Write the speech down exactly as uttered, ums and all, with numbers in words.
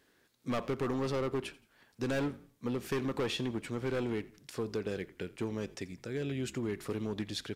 मैं आप पे पढ़ूंगा सारा कुछ, देन आई मतलब फिर मैं क्वेश्चन ही पूछूंगा, फिर I will wait for the director, जो मैं इत्थे कीता कि I used to wait for him ओदी डिस्क्रिप्शन